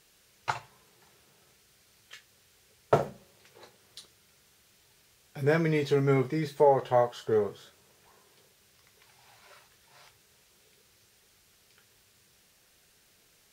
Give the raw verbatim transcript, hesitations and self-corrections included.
And then we need to remove these four Torx screws.